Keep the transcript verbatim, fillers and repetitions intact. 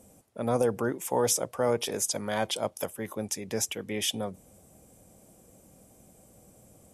Another brute force approach is to match up the frequency distribution of